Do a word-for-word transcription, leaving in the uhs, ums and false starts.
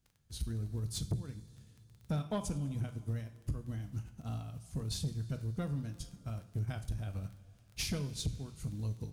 It's really worth supporting. Uh, often when you have a grant program uh, for a state or federal government, uh, you have to have a show of support from local